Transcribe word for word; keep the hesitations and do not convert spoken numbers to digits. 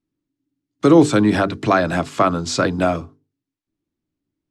but also knew how to play and have fun and say no.